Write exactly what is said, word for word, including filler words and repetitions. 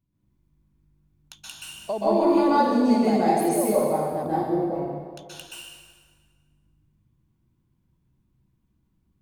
Ọ bụghị mmadụ niile na-esi ọba na ụkwa.